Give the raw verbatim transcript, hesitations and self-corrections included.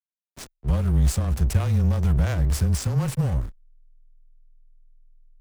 buttery soft Italian leather bags, and so much more.